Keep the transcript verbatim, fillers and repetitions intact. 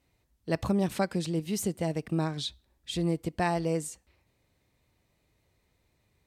La première fois que je l'ai vu, c'était avec Marge. Je n'étais pas à l'aise.